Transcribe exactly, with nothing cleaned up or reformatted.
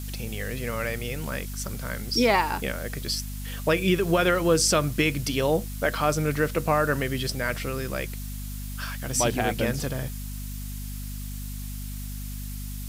fifteen years, you know what I mean? Like sometimes, yeah, you know, it could just like either whether it was some big deal that caused them to drift apart, or maybe just naturally like, I gotta see Life you happens. again today.